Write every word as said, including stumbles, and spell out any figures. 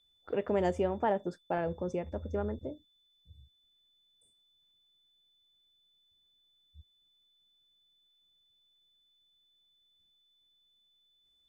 recomendación para, tus, para un concierto próximamente?